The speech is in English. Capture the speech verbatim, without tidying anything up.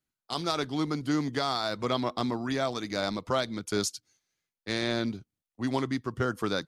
I'm not a gloom and doom guy, but I'm a, I'm a reality guy. I'm a pragmatist, and we want to be prepared for that.